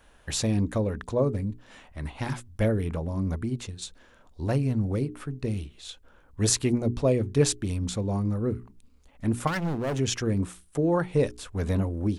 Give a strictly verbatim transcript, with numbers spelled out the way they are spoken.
Their sand-colored clothing, and half buried along the beaches, lay in wait for days, risking the play of disc beams along the route, and finally registering four hits within a week.